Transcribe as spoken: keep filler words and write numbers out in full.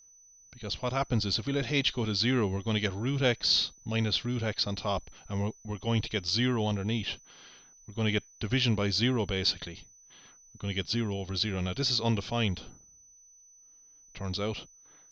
Because what happens is if we let h go to zero, we're going to get root x minus root x on top, and we're, we're going to get zero underneath. We're going to get division by zero basically. We're going to get zero over zero. Now this is undefined, turns out.